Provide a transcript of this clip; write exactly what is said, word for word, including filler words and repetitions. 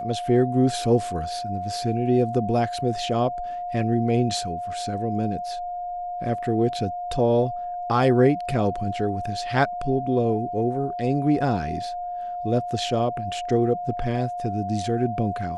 atmosphere grew sulphurous in the vicinity of the blacksmith shop and remained so for several minutes, after which a tall, irate cowpuncher with his hat pulled low over angry eyes left the shop and strode up the path to the deserted bunkhouse.